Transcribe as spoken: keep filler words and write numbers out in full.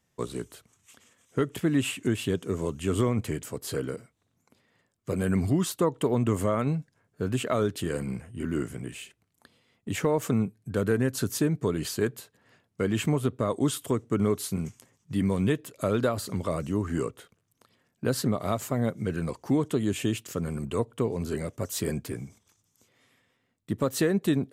Osit. Högt will ich euch jet über die Gesundheit verzählen. Wenn einem Husdoktor und du waren, dat ich alt jen, je löwen ich. Ich hoffe, dass er nicht so zimpelig sit, weil ich muss ein paar Ausdrücke benutzen, die man nicht alltags im Radio hört. Lass mir anfangen mit einer kurzen Geschichte von einem Doktor und seiner Patientin. Die Patientin